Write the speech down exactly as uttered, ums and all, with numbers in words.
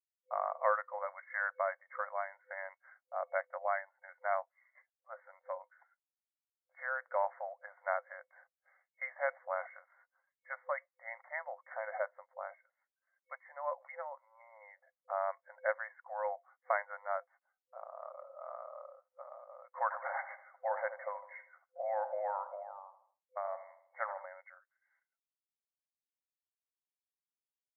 uh, article that was shared by a Detroit Lions fan uh, back to Lions News. Now, listen, folks, Jared Goffel is not it. He's had flashes, just like Dan Campbell kind of had some flashes. But you know what? We don't need um, an every squirrel finds a nut uh, uh, quarterback or head coach or or or um, general manager.